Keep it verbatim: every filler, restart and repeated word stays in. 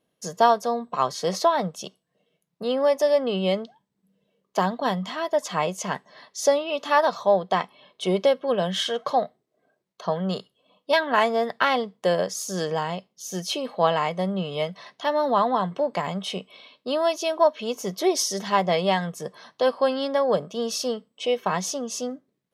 纸造中饱食算计，因为这个女人掌管他的财产，生育他的后代，绝对不能失控。同理，让男人爱得死来死去活来的女人，他们往往不敢娶，因为见过彼此最失态的样子，对婚姻的稳定性缺乏信心。